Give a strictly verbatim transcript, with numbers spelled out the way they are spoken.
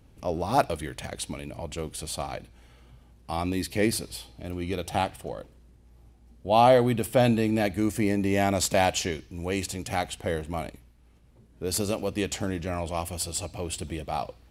a lot of your tax money, all jokes aside, on these cases, and we get attacked for it. Why are we defending that goofy Indiana statute and wasting taxpayers' money? This isn't what the Attorney General's office is supposed to be about.